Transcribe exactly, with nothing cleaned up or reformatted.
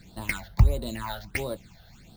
in the house, I'm in the house, bored.